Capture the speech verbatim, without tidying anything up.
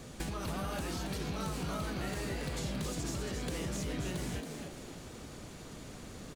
My heart is to my money. What's the slip and sleeping?